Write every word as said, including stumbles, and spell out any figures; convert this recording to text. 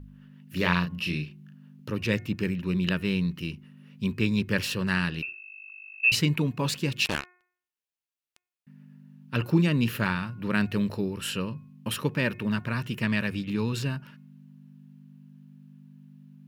viaggi, progetti per il duemilaventi, impegni personali. Mi sento un po' schiacciato. Alcuni anni fa, durante un corso, ho scoperto una pratica meravigliosa